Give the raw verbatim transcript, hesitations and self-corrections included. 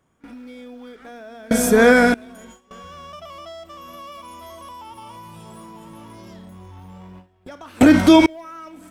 يا بحر الدموع